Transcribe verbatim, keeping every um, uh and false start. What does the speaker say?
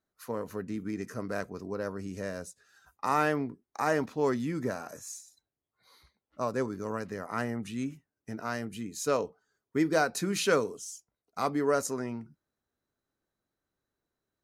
for, for D B to come back with whatever he has. I'm I implore you guys. Oh, there we go, right there. I M G and I M G. So we've got two shows. I'll be wrestling